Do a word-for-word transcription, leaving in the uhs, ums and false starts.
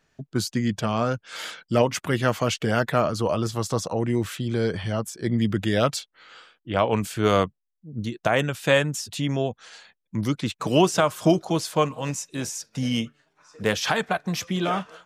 bis digital, Lautsprecher, Verstärker, also alles, was das audiophile Herz irgendwie begehrt. Ja, und für die, deine Fans, Timo, ein wirklich großer Fokus von uns ist die der Schallplattenspieler